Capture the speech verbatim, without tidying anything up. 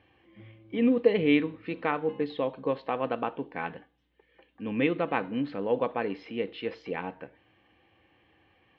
E no terreiro ficava o pessoal que gostava da batucada. No meio da bagunça logo aparecia a tia Seata.